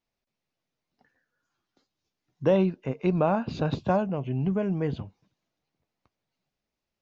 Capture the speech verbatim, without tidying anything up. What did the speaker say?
Dave et Emma s'installent dans une nouvelle maison.